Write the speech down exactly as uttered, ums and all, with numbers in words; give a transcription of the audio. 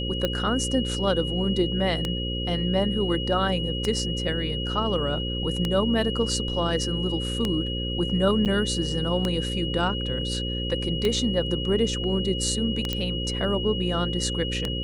with the constant flood of wounded men, and men who were dying of dysentery and cholera, with no medical supplies and little food, with no nurses and only a few doctors, the condition of the British wounded soon became terrible beyond description.